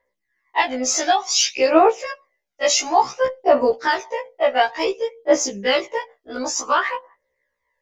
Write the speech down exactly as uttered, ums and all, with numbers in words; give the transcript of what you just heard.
Ad mmesleɣ tcekrurt, tacmuxt, tabuqalt, tabaqit, tasebbalt, lmesbeḥ.